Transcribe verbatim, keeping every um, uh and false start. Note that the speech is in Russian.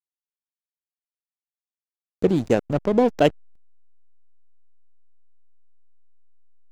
Приятно поболтать.